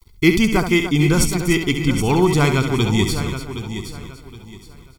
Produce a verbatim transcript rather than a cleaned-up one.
এটি তাকে ইন্ডাস্ট্রিতে একটি বড় জায়গা করে দিয়েছিল।